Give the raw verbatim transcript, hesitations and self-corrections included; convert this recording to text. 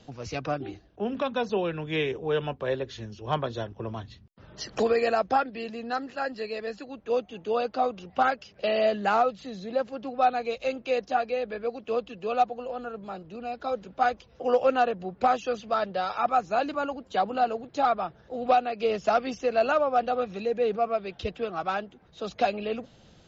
uva siyaphambili. Umkhankaso wenu ke wema-by-elections uhamba njani kulo manje? Siqhubekela phambili namhlanje ke besikudoor to door eCountry Park eh la sizwile futhi ukubana ke enketha ke bebekudoor to door lapho kulo Honorable Manduna eCountry Park kulo Honorable Pasho Sibanda abazali balokujabula lokuthaba ukubana ke sabisela laba bantu abavele beyibaba bekhethwe ngabantu so sikhangelela